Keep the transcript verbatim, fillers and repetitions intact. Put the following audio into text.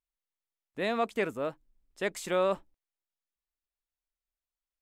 電話来てるぞ。チェックしろ。